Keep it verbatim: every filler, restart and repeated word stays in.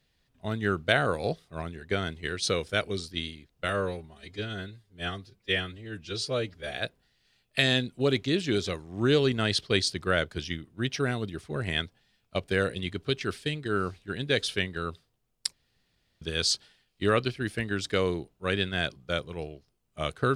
on your barrel or on your gun here. So if that was the barrel of my gun, mount it down here just like that. And what it gives you is a really nice place to grab, because you reach around with your forehand up there and you could put your finger, your index finger, this, your other three fingers go right in that, that little uh, curve